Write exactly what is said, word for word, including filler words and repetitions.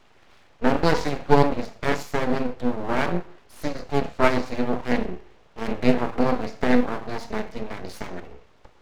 Number sequence is S seven two one six eight five zero N and date of birth is ten August nineteen ninety-seven.